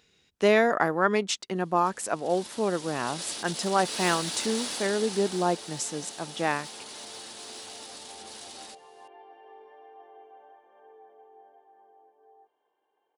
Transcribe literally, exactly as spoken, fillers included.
There I rummaged in a box of old photographs until I found two fairly good likenesses of Jack.